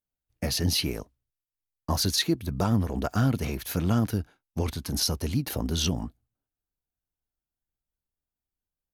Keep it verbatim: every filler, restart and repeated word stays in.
Essentieel. Als het schip de baan rond de aarde heeft verlaten, wordt het een satelliet van de zon.